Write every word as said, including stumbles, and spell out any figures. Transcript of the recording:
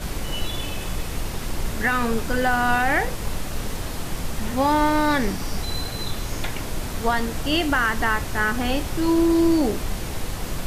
brown color one, one के बाद आता है two,